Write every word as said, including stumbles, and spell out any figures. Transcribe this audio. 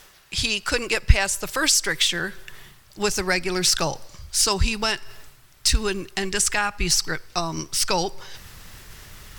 he couldn't get past the first stricture with a regular scope. So he went to an endoscopy script, um, scope.